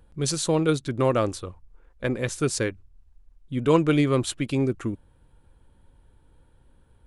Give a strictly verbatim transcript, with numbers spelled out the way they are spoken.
Missus Saunders did not answer, and Esther said, "You don't believe I'm speaking the truth."